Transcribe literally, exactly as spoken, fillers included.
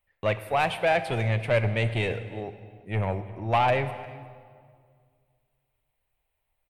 like flashbacks, or are they going to try to make it, you know, live?